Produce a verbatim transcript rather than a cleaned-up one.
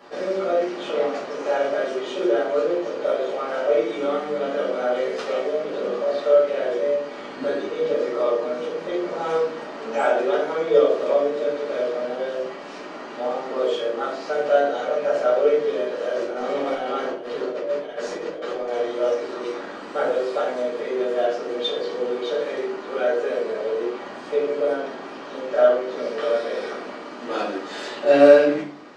این کاری که شما در پژوهش رو در مورد مطالعه هنرهای ایران و در هنرهای اسلامی هم به طور خاص کار کرده و دیدین که کار کنه، چون فکر کنم تقریبا همین یافته ها میتونه تو در هنر ما هم باشه، مخصوصا در الان تصوری که در زمان هنرمند تاثیر هنر ایران که تو مدارس فنی پیدا درس داده میشه اسپورت میشه خیلی دور از ذهنه، ولی فکر میکنم این در میتونه کار کنه. بله.